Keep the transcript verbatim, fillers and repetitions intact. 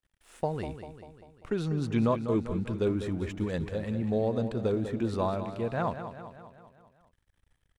Folly. Prisons do not open to those who wish to enter any more than to those who desire to get out.